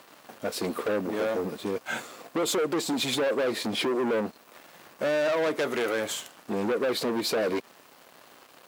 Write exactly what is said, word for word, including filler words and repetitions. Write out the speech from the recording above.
That's incredible yeah. performance, yeah. What sort of distance is you like racing, short or long? Uh, I like every race. Yeah, you got racing every Saturday?